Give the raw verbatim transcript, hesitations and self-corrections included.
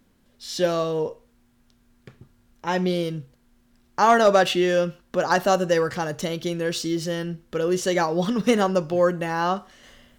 So, I mean, I don't know about you, but I thought that they were kind of tanking their season. But at least they got one win on the board now.